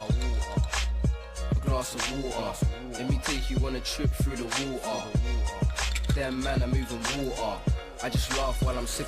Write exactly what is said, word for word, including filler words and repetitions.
water, a glass of water. Let me take you on a trip through the water. Them man are moving water. I just laugh while I'm sick.